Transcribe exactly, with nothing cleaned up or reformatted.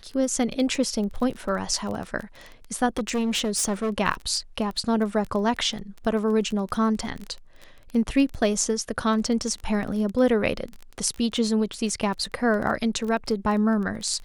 An interesting point for us, however, is that the dream shows several gaps, gaps not of recollection, but of original content. In three places, the content is apparently obliterated. The speeches in which these gaps occur are interrupted by murmurs.